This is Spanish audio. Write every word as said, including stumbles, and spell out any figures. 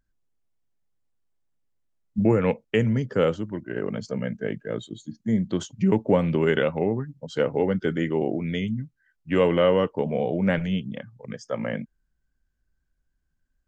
Bueno, en mi caso, porque honestamente hay casos distintos, yo cuando era joven, o sea, joven te digo un niño, yo hablaba como una niña, honestamente.